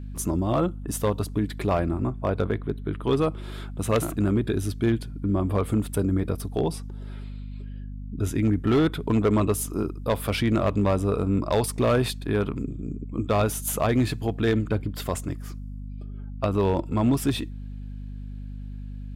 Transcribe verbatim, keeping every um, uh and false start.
Ganz normal ist dort das Bild kleiner, ne? Weiter weg wird das Bild größer. Das heißt, ja. in der Mitte ist das Bild in meinem Fall fünf Zentimeter zu groß. Das ist irgendwie blöd, und wenn man das äh, auf verschiedene Art und Weise ähm, ausgleicht, ja, und da ist das eigentliche Problem, da gibt es fast nichts. Also man muss sich